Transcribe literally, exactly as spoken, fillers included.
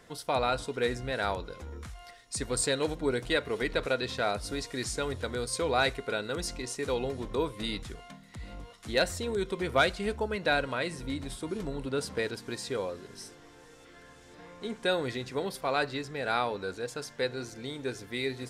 vamos falar sobre a esmeralda. Se você é novo por aqui, aproveita para deixar a sua inscrição e também o seu like para não esquecer ao longo do vídeo. E assim o YouTube vai te recomendar mais vídeos sobre o mundo das pedras preciosas. Então, gente, vamos falar de esmeraldas, essas pedras lindas verdes